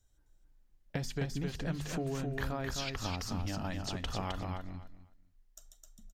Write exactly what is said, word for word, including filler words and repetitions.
Es wird nicht empfohlen, Kreisstraßen hier einzutragen.